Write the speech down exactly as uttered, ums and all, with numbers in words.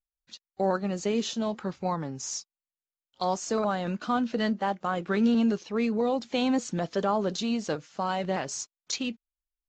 organizational performance. Also, I am confident that by bringing in the three world-famous methodologies of five S, T